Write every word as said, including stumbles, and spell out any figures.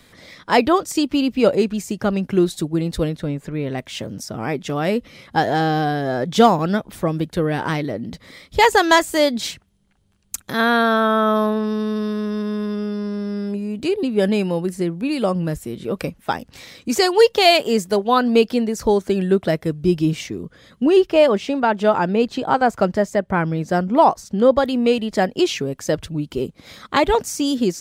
I don't see P D P or A P C coming close to winning twenty twenty-three elections. All right, Joy. Uh, uh, John from Victoria Island. Here's a message. Um, you didn't leave your name, or it's a really long message. Okay, fine. You say Wike is the one making this whole thing look like a big issue. Wike, Oshimbajo, Amechi, others contested primaries and lost. Nobody made it an issue except Wike. I don't see his